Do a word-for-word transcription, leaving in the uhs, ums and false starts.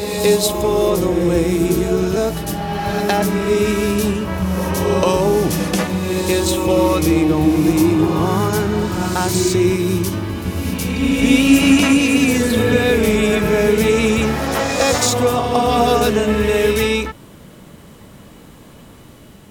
is for the way you look at me. O is for the only one I see. He is very, very extraordinary.